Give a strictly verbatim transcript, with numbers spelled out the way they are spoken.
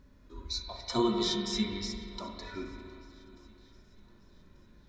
of television series Doctor Who.